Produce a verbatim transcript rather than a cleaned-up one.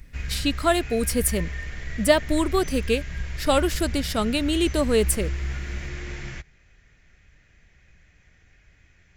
শিখরে পৌঁছেছেন, যা পূর্ব থেকে সরস্বতীর সঙ্গে মিলিত হয়েছে।